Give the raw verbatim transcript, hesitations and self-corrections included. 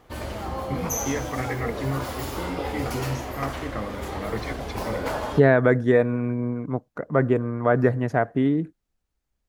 Iya, pernah dengar keynote itu hidung sapi kalau nggak salah, harus cetak-cetak. Ya, bagian muka, bagian wajahnya sapi